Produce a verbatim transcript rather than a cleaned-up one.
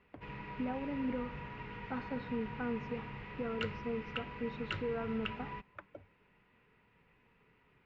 Laura Miró pasa su infancia y adolescencia en su ciudad natal.